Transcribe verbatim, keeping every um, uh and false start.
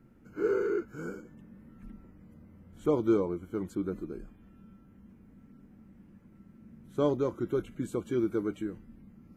Sors dehors, il faut faire une Seudat Hodaya. Sors dehors que toi tu puisses sortir de ta voiture.